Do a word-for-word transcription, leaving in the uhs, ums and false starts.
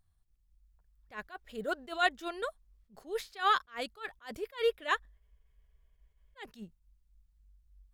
টাকা ফেরত দেওয়ার জন্য ঘুষ চাওয়া আয়কর আধিকারিকরা নাকি?